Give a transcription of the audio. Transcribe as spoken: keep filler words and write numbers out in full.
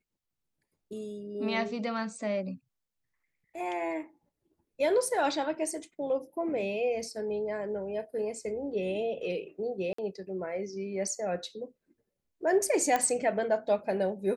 E Minha Vida é uma Série. é, eu não sei, eu achava que ia ser tipo um novo começo, a minha não ia conhecer ninguém, e- ninguém e tudo mais, e ia ser ótimo. Mas não sei se é assim que a banda toca, não, viu?